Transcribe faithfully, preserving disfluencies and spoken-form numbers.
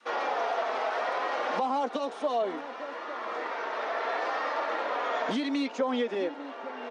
Bahar Toksoy. yirmi iki on yedi.